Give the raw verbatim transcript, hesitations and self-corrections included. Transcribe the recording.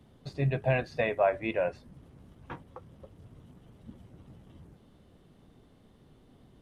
Independence Day by Vitas.